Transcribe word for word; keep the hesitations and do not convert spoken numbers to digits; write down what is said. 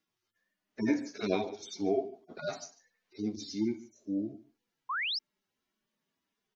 And it's called smoke dust can be seen through